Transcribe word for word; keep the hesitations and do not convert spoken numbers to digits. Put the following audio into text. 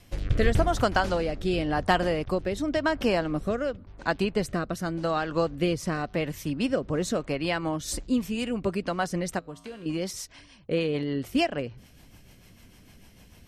Te lo estamos contando hoy aquí en la tarde de COPE. Es un tema que a lo mejor a ti te está pasando algo desapercibido. Por eso queríamos incidir un poquito más en esta cuestión y es el cierre.